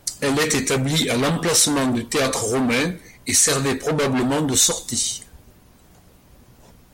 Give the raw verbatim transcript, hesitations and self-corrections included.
Elle est établie à l'emplacement du théâtre romain et servait probablement de sortie.